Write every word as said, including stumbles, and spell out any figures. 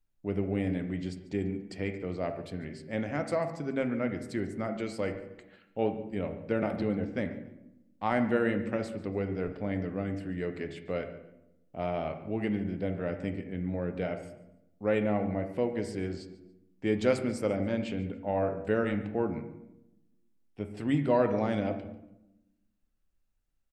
with a win, and we just didn't take those opportunities. And hats off to the Denver Nuggets too. It's not just like, oh, you know, they're not doing their thing. I'm very impressed with the way that they're playing. They're running through Jokic, but uh, we'll get into Denver, I think, in more depth. Right now, my focus is the adjustments that I mentioned are very important. The three guard lineup